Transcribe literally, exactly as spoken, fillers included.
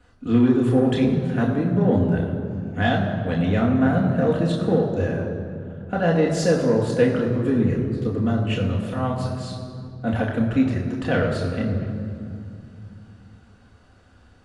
Louis the Fourteenth had been born there, and, when a young man, held his court there, had added several stately pavilions to the mansion of Francis, and had completed the terrace of Henry.